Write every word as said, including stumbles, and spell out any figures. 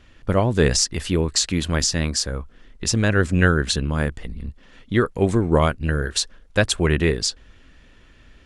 But all this, if you'll excuse my saying so, is a matter of nerves in my opinion. Your overwrought nerves, that's what it is.